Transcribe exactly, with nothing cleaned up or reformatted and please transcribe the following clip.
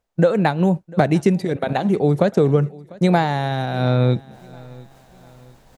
đỡ nắng luôn. Bà đi trên thuyền mà nắng thì ôi quá trời luôn. Nhưng mà